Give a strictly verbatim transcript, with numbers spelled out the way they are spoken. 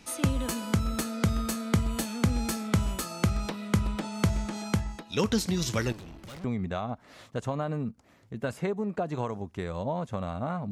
로터스 뉴스 வழங்கும் 입니다. 자, 전화는 일단 세 분까지 걸어볼게요. 전화.